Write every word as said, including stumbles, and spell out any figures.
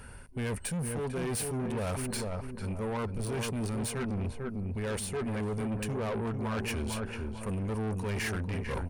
We have two full days' food left, and though our position is uncertain, we are certainly within two outward marches from the Middle Glacier Depot.